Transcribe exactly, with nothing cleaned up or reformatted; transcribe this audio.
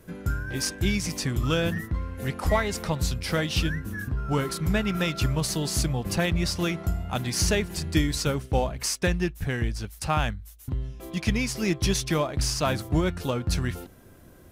It's easy to learn, requires concentration, works many major muscles simultaneously, and is safe to do so for extended periods of time. You can easily adjust your exercise workload to reflect